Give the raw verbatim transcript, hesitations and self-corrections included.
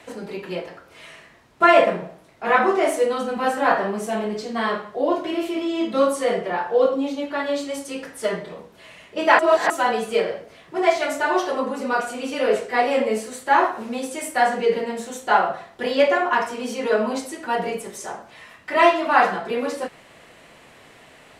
внутри клеток. Поэтому, работая с венозным возвратом, мы с вами начинаем от периферии до центра, от нижних конечностей к центру. Итак, что мы с вами сделаем? Мы начнем с того, что мы будем активизировать коленный сустав вместе с тазобедренным суставом, при этом активизируя мышцы квадрицепса. Крайне важно при мышцах